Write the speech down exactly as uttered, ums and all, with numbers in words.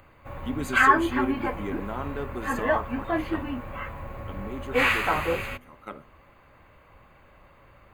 He was associated with the Ananda Bazar Project, a major public project in Calcutta.